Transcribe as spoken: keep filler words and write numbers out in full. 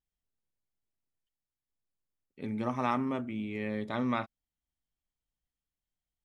الجراحة العامة بيتعامل مع